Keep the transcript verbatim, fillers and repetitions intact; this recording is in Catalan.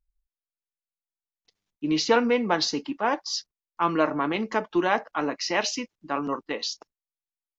Inicialment van ser equipats amb l'armament capturat a l'exèrcit del nord-est.